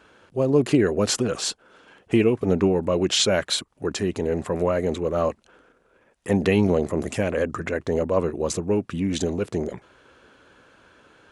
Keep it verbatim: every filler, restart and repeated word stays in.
"Why, look here, what's this?" He had opened the door by which sacks were taken in from wagons without, and dangling from the cathead projecting above it was the rope used in lifting them.